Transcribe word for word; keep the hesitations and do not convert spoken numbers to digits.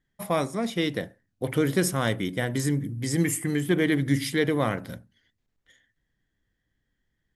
fazla şeyde otorite sahibiydi. Yani bizim bizim üstümüzde böyle bir güçleri vardı.